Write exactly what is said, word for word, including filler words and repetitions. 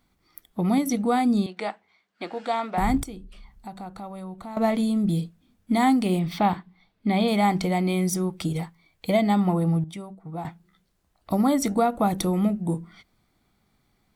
Omwezi gwanyiiga ne gugamba nti ako akaweewo kaabalimbye, nange nfa naye era ntera ne nzuukira, era nammwe we mujja okuba. Omwezi gwakwata omuggo